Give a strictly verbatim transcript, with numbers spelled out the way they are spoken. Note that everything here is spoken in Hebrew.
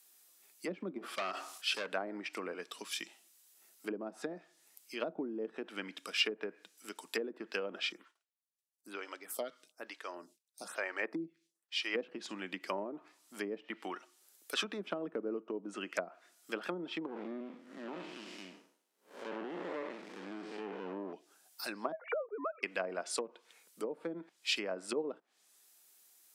יש מגפה שעדיין משתוללת חופשי, ולמעשה היא רק הולכת ומתפשטת וקוטלת יותר אנשים. זוהי מגפת הדיכאון. אך האמת היא שיש חיסון לדיכאון ויש טיפול. פשוט אי אפשר לקבל אותו בזריקה, ולכן אנשים על מה אפשר ומה כדאי לעשות באופן שיעזור לך